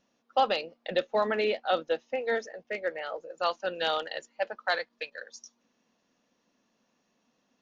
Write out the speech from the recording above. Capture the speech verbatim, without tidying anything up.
Clubbing, a deformity of the fingers and fingernails, is also known as Hippocratic fingers.